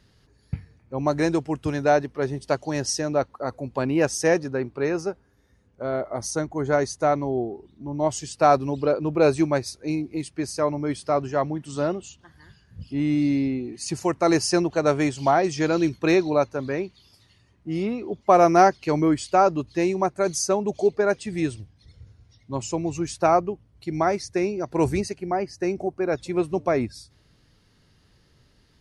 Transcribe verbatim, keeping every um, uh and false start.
É uma grande oportunidade para a gente estar conhecendo a, a companhia, a sede da empresa. Uh, a Sanco já está no, no nosso estado, no, no Brasil, mas em, em especial no meu estado já há muitos anos. Uhum. E se fortalecendo cada vez mais, gerando emprego lá também. E o Paraná, que é o meu estado, tem uma tradição do cooperativismo. Nós somos o estado que mais tem, a província que mais tem cooperativas no país.